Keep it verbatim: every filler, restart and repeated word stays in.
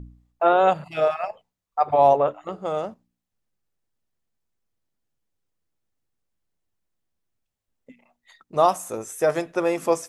Aham. A bola. Aham. Nossa, se a gente também fosse